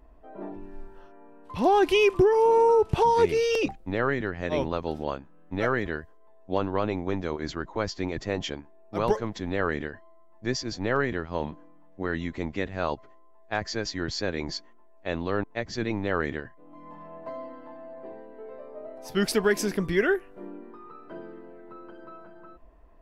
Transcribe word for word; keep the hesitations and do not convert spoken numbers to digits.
Poggy, bro! Poggy! V. Narrator heading oh. level one. Narrator, one running window is requesting attention. Uh, Welcome to Narrator. This is Narrator Home, where you can get help, access your settings, and learn. Exiting Narrator. Spookster breaks his computer?